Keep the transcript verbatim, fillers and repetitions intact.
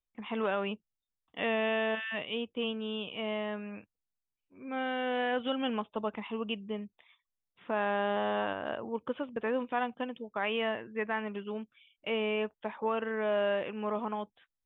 كان حلو قوي. آه ايه تاني؟ آم، ما- ظلم المصطبة كان حلو جدا. ف والقصص بتاعتهم فعلا كانت واقعية زيادة عن اللزوم. آه في حوار آه المراهنات،